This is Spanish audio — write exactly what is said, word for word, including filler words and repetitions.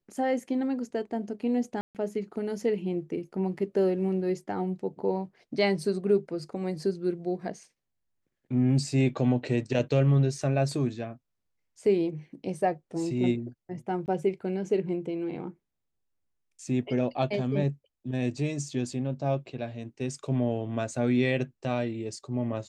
¿Sabes que no me gusta tanto que no es tan fácil conocer gente? Como que todo el mundo está un poco ya en sus grupos, como en sus burbujas. Mm, sí, como que ya todo el mundo está en la suya. Sí, exacto. Entonces Sí, no es tan fácil conocer gente nueva. sí, pero acá en Medellín. Me- Medellín yo sí he notado que la gente es como más abierta y es como más